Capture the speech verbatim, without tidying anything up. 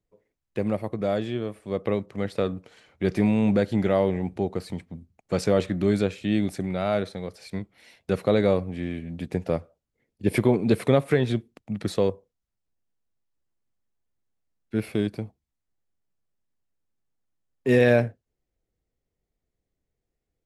terminar a faculdade, vai para o mestrado. Eu já tenho um background um pouco assim, tipo, vai ser, eu acho que dois artigos, seminários, um negócio assim. Deve ficar legal de, de tentar. Já fico, já fico na frente do, do pessoal. Perfeito. É,